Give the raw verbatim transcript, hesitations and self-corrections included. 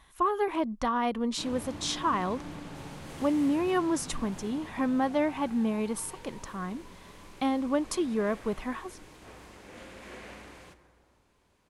father had died when she was a child. When Miriam was twenty, her mother had married a second time and went to Europe with her husband.